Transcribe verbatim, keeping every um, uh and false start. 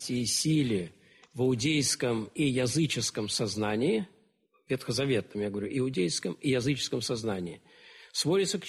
и силе в иудейском и языческом сознании, ветхозаветном, я говорю, иудейском и языческом сознании, сводится к